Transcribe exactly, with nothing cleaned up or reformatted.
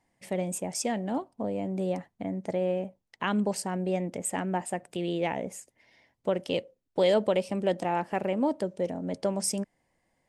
diferenciación, ¿no? Hoy en día entre ambos ambientes, ambas actividades, porque puedo, por ejemplo, trabajar remoto, pero me tomo cinco